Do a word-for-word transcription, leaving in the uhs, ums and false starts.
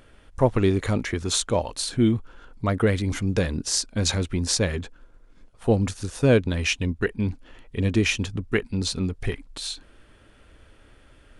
properly the country of the Scots, who, migrating from thence, as has been said, formed the third nation in Britain, in addition to the Britons and the Picts.